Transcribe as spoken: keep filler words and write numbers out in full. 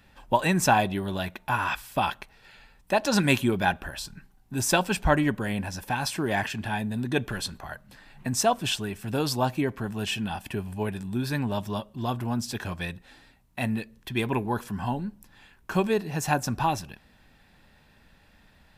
While inside you were like, ah, fuck. That doesn't make you a bad person. The selfish part of your brain has a faster reaction time than the good person part. And selfishly, for those lucky or privileged enough to have avoided losing love, lo- loved ones to COVID and to be able to work from home, COVID has had some positive.